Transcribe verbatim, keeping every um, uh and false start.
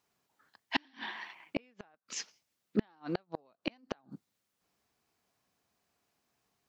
Exato. Não, na boa. Então